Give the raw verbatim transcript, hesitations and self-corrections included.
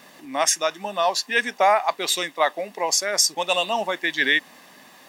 na cidade de Manaus e evitar a pessoa entrar com um processo quando ela não vai ter direito.